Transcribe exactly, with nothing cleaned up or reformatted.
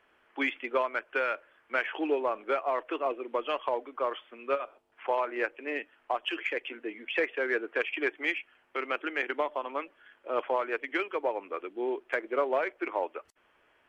bu istiqamətdə məşğul olan və artıq Azərbaycan xalqı qarşısında fəaliyyətini açıq şəkildə, yüksək səviyyədə təşkil etmiş hörmətli Mehriban xanımın fəaliyyəti göz qabağındadır. Bu təqdirə layiq bir haldır.